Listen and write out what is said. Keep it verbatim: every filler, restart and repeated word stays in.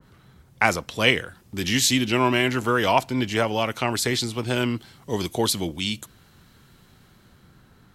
as a player? Did you see the general manager very often? Did you have a lot of conversations with him over the course of a week?